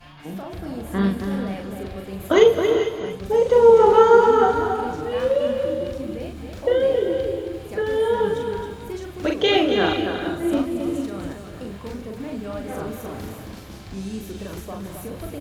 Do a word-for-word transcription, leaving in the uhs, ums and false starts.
Só conhecimento eleva o seu potencial. Oi, oi, oi, Oi, Kenga. Só funciona em contas melhores soluções. E isso transforma seu potencial.